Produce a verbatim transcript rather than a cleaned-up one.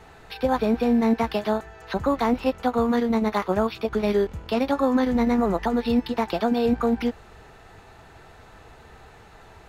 しては全然なんだけど、そこをガンヘッドごーまるなながフォローしてくれる。けれどごーまるななも元無人機だけどメインコンピュ